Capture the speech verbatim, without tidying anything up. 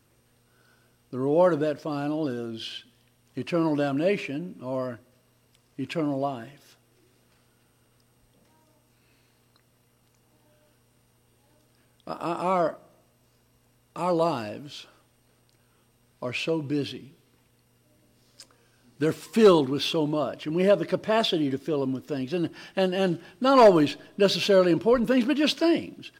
The reward of that final is eternal damnation or eternal life. Our, our lives are so busy. They're filled with so much, and we have the capacity to fill them with things, and and and not always necessarily important things, but just things.